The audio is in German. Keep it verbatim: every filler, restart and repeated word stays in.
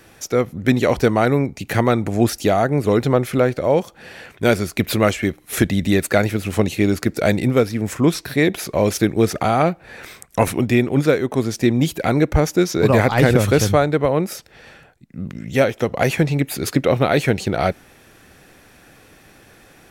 Da bin ich auch der Meinung, die kann man bewusst jagen, sollte man vielleicht auch. Also es gibt zum Beispiel, für die, die jetzt gar nicht wissen, wovon ich rede, es gibt einen invasiven Flusskrebs aus den U S A, auf den unser Ökosystem nicht angepasst ist. Oder der hat keine Fressfeinde bei uns. Ja, ich glaube, Eichhörnchen gibt es, es gibt auch eine Eichhörnchenart.